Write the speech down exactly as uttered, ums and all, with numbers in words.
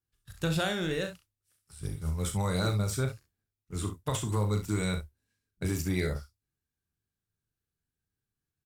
Daar zijn we weer. Zeker, dat is mooi hè mensen. Dat past ook wel met, uh, met dit weer.